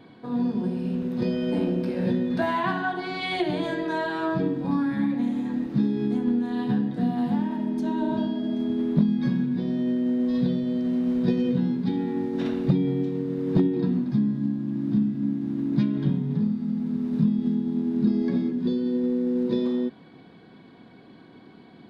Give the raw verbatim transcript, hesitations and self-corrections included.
Only think about it in the morning, in the bathtub.